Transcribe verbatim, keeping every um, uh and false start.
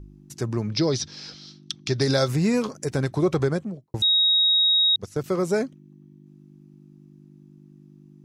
בלום, ג'ויס, כדי להבהיר את הנקודות הבאמת מורכבות בספר הזה,